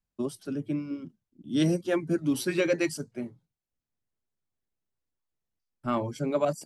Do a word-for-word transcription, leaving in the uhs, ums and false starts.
दोस्त, लेकिन ये है कि हम फिर दूसरी जगह देख सकते हैं। हाँ, होशंगाबाद